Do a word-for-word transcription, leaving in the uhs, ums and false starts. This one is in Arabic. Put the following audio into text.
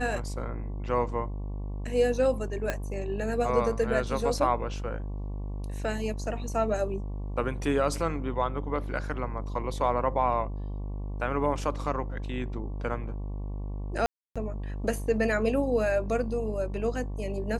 مثلا جافا. هي جافا دلوقتي اللي انا باخده ده اه هي دلوقتي جافا جافا. صعبة شوية. فهي بصراحة صعبة قوي. طب انتي اصلا بيبقوا عندكم بقى في الاخر لما تخلصوا على رابعة تعملوا بقى مشروع تخرج اكيد والكلام ده؟ اه طبعا، بس بنعمله برضو بلغة يعني بنفس